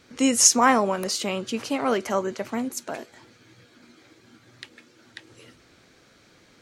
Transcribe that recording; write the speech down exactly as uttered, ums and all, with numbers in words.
The smile one has changed. You can't really tell the difference, but